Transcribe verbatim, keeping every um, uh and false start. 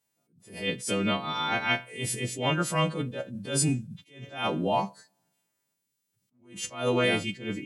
to hit. So no, I, I if if Wander Franco d- doesn't get that walk, which by the way, yeah. he could have